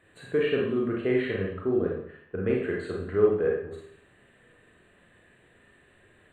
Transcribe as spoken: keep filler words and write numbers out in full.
Sufficient lubrication and cooling, the matrix of the drill bit will